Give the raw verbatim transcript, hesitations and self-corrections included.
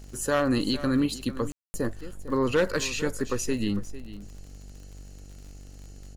Социальные и экономические последствия продолжают ощущаться и по сей день.